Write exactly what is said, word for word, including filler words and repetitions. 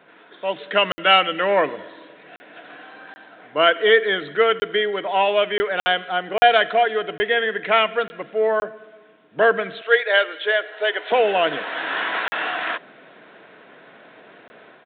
folks coming down to New Orleans. But it is good to be with all of you, and I'm, I'm glad I caught you at the beginning of the conference before Bourbon Street has a chance to take a toll on you.